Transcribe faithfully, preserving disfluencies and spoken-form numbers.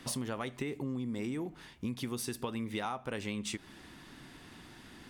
próximo já vai ter um e-mail em que vocês podem enviar pra gente